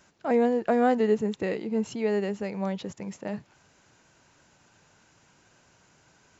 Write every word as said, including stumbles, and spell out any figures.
Or you want or you want to do this instead? You can see whether there's like more interesting stuff.